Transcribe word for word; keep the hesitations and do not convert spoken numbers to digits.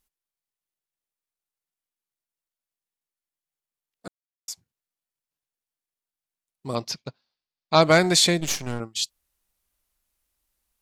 Mantıklı. Ha ben de şey düşünüyorum işte.